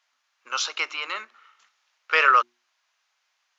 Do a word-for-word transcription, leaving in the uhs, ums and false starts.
No sé qué tienen, pero lo